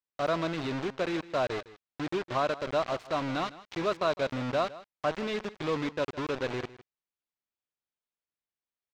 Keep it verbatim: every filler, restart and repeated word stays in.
ಅರಮನೆ ಎಂದು ಕರೆಯುತ್ತಾರೆ. ಇದು ಭಾರತದ ಅಸ್ಸಾಂನ ಶಿವಸಾಗರ್ನಿಂದ ಹದಿನೈದು ಕಿಲೋಮೀಟರ್ ದೂರದಲ್ಲಿದೆ.